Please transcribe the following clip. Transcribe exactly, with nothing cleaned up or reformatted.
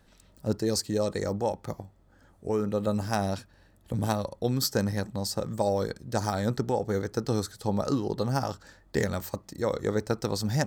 Utan jag ska göra det jag är bra på. Och under den här, de här omständigheterna så var det här är jag inte bra på. Jag vet inte hur jag ska ta mig ur den här delen för att jag, jag vet inte vad som händer.